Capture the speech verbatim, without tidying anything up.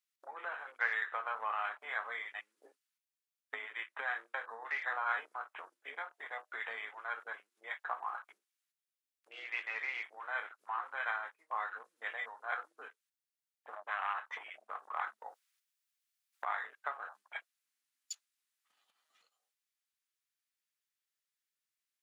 மூலகங்கள் பலவாகி அவை இணைந்து பேரித்த அண்ட கோடிகளாய் மற்றும் பிறப்பிறப்பிடை உணர்தல் இயக்கமாகி நீதி நெறி உணர் மாந்தராகி வாழும் நிலை உணர்ந்து ஆட்சி இன்பம் காண்போம். வாழ்க வளமுடன்.